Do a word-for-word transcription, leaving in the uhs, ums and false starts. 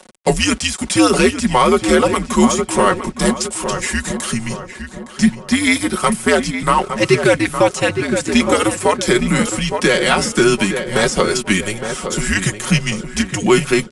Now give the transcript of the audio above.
Og vi har diskuteret rigtig meget, hvad kalder man cozy crime på dansk? Hyggekrimi. Det, det er ikke et retfærdigt navn. Ja, det gør det for tandløst. Det gør det for tandløst, fordi der er stadigvæk masser af spænding. Så hyggekrimi, det duer ikke rigtigt.